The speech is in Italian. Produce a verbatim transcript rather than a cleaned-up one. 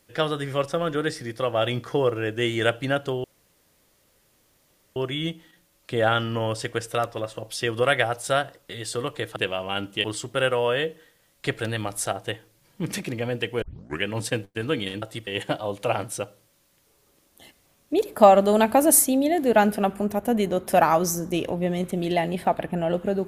causa di forza maggiore si ritrova a rincorrere dei rapinatori che hanno sequestrato la sua pseudo ragazza, e solo che va avanti col supereroe che prende mazzate. Tecnicamente quello, che non sentendo niente, tipo a oltranza. Mi ricordo una cosa simile durante una puntata di Doctor House di ovviamente mille anni fa, perché non lo produco